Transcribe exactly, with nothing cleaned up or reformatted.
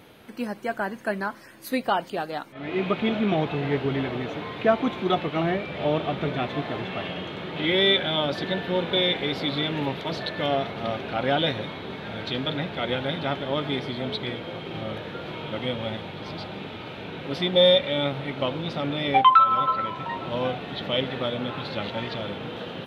की हत्या कारित करना स्वीकार किया गया। एक वकील की मौत हुई है गोली लगने से, क्या कुछ पूरा प्रकरण है और अब तक जांच में क्या कुछ पाया है? ये सेकंड फ्लोर पे एसीजीएम फर्स्ट का आ, कार्यालय है, चेंबर नहीं कार्यालय है, जहाँ पे और भी एसीजीएम्स के आ, लगे हुए हैं। उसी में आ, एक बाबू के सामने ये खड़े थे और कुछ फाइल के बारे में कुछ जानकारी चाह रहे थे।